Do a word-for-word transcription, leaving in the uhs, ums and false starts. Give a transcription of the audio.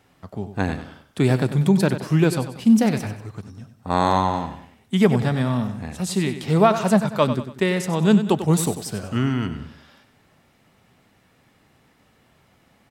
하고 네. 또 약간 눈동자를 굴려서 흰자위가 잘 보이거든요. 아. 이게 뭐냐면 네. 사실 개와 가장 가까운 늑대에서는 또 볼 수 없어요. 음.